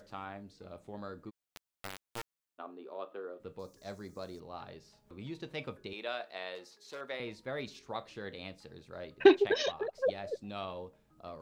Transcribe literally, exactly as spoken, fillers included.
Times, uh, former Google. I'm the author of the book Everybody Lies. We used to think of data as surveys, very structured answers, right? Checkbox, yes, no, uh,